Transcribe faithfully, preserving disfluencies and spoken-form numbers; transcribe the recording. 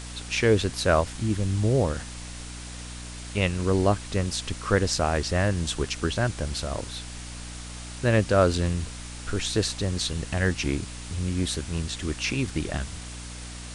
shows itself even more in reluctance to criticize ends which present themselves than it does in persistence and energy in the use of means to achieve the end.